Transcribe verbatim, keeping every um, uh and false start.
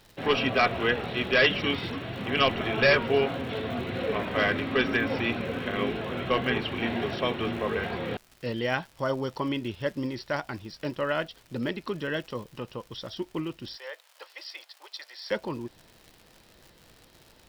Approach it that way. If there are issues even up to the level of uh, the presidency, uh, the government is willing to solve those problems. Earlier, while welcoming the head minister and his entourage, the medical director, Doctor Osasu Olotu, said the visit, which is the second